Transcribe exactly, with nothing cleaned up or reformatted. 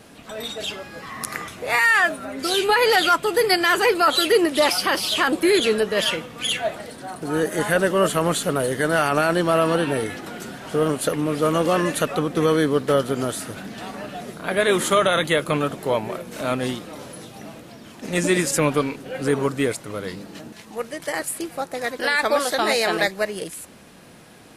দুই মহিলা যতদিনে না যাইব ততদিন দেশ শান্তি হইবে না দেশে। এখানে কোনো সমস্যা নাই, এখানে হানাহানি মারামারি নাই, জনগণ স্বার্থপূর্তভাবেই ভোট দেওয়ার জন্য আসছে। আগের উৎসবটা আর কি এখন একটু কম, এই নিজের ইচ্ছে মতন যে ভোট দিয়ে আসতে পারে। ভোট দিতে আসছি, পথে ঘাটে সমস্যা নাই, আমরা একবারই আইছি।